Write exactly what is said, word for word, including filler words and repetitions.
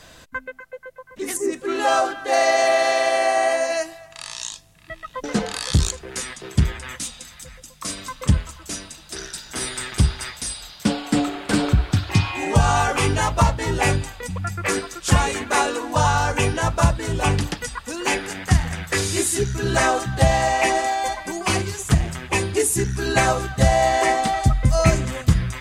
People out there. War in a Babylon. Tribal war in a Babylon. Look at that. These people out there. What you say? These people out there.